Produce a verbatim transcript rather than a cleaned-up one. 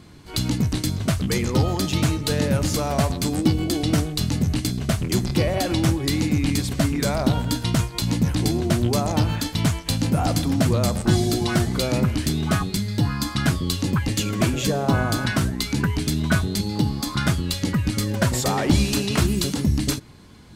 Bem longe dessa dor, eu quero respirar o ar da tua boca, te beijar, sair